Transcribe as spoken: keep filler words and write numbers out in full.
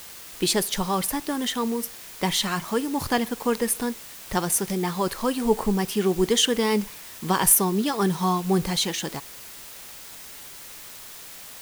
بیش از چهارصد دانش آموز در شهرهای مختلف کردستان توسط نهادهای حکومتی ربوده شدند و اسامی آنها منتشر شده.